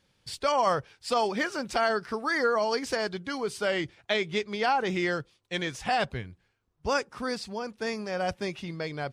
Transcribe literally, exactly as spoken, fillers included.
star. So his entire career, all he's had to do is say, hey, get me out of here, and it's happened. But, Chris, one thing that I think he may not